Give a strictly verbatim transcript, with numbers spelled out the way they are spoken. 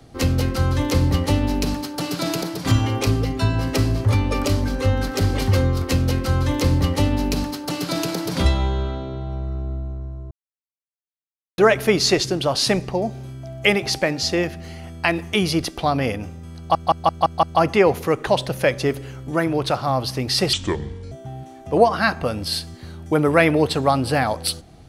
Direct feed systems are simple, inexpensive and easy to plumb in. I I I ideal for a cost-effective rainwater harvesting system. But what happens when the rainwater runs out?